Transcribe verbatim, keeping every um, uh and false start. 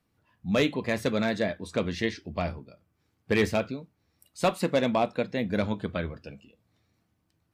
मई को कैसे बनाया जाए उसका विशेष उपाय होगा। प्रिय साथियों, सबसे पहले बात करते हैं ग्रहों के परिवर्तन की।